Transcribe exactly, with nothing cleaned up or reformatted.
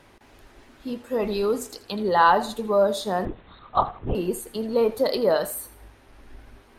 He produced enlarged versions of these in later years.